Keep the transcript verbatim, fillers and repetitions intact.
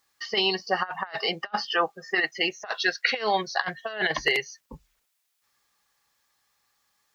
seems to have had industrial facilities such as kilns and furnaces.